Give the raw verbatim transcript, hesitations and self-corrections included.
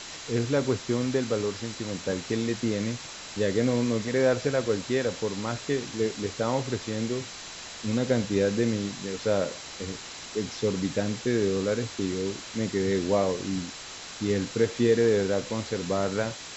Es la cuestión del valor sentimental que él le tiene, ya que no, no quiere dársela a cualquiera, por más que le, le estaban ofreciendo una cantidad de, mi, de o sea, exorbitante de dólares que yo me quedé wow, y, y él prefiere de verdad conservarla